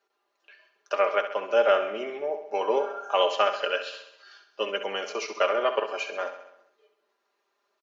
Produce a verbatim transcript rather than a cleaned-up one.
Tras responder al mismo, voló a Los Ángeles, donde comenzó su carrera profesional.